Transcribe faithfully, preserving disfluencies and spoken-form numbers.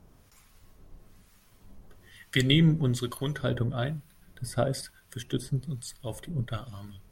Wir nehmen unsere Grundhaltung ein, das heißt, wir stützen uns auf die Unterarme.